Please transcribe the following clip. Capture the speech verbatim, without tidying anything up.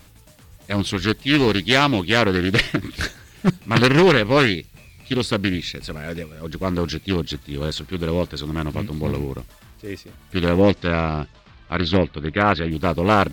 è un soggettivo richiamo chiaro ed evidente, ma l'errore poi chi lo stabilisce? Insomma, oggi quando è oggettivo oggettivo, adesso più delle volte secondo me hanno fatto un buon lavoro, sì, sì. più delle volte ha, ha risolto dei casi, ha aiutato l'arbitro.